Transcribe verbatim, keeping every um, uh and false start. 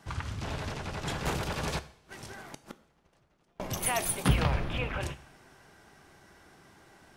Tag secure. Kill confirmed.